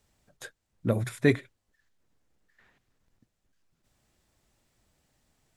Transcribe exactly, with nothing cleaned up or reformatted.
لو تفتكر.